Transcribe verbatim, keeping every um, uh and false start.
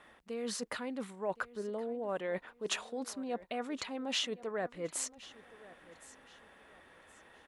There's a kind of rock below water which holds me up every time I shoot the rapids.